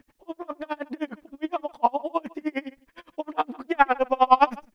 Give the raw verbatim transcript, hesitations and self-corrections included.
ผมทำงานดึกผมไม่ยอมมาขอโอทีผมทำทุกอย่างเลยบอส